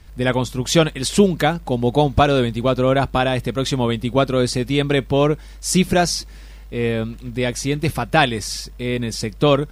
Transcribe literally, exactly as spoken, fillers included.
de la construcción, el Zunca, convocó un paro de veinticuatro horas para este próximo veinticuatro de septiembre por cifras eh, de accidentes fatales en el sector.